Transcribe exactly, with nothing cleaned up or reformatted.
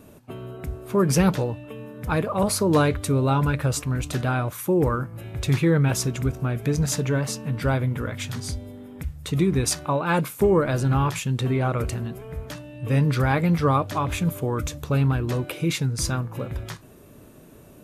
For example, I'd also like to allow my customers to dial four to hear a message with my business address and driving directions. To do this, I'll add four as an option to the auto attendant, then drag and drop option four to play my location sound clip.